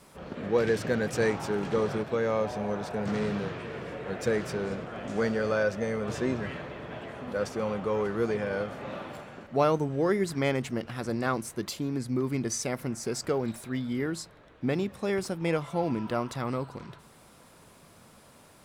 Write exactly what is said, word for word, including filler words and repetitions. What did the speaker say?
What it's going to take to go to the playoffs and what it's going to mean to, or take to win your last game of the season. That's the only goal we really have. While the Warriors management has announced the team is moving to San Francisco in three years, many players have made a home in downtown Oakland.